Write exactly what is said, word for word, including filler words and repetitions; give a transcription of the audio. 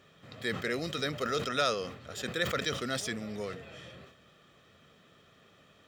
Te pregunto también por el otro lado. Hace tres partidos que no hacen un gol.